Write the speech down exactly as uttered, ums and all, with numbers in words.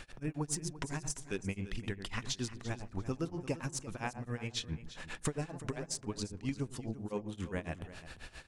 but it was his breast that made Peter catch his breath with a little gasp of admiration, for that breast was a beautiful rose red.